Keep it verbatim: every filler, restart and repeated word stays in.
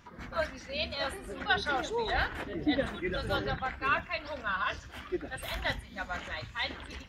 Sie sehen, er ist ein super Schauspieler. Er tut so, als ob er gar keinen Hunger hat. Das ändert sich aber gleich. Halten Sie die